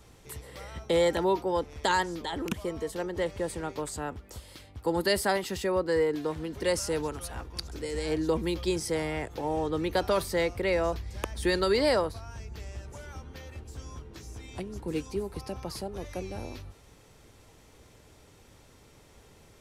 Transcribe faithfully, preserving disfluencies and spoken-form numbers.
Eh, tampoco como tan, tan urgente. Solamente les quiero hacer una cosa. Como ustedes saben, yo llevo desde el dos mil trece, bueno, o sea, desde el dos mil quince o dos mil catorce, creo, subiendo videos. Hay un colectivo que está pasando acá al lado.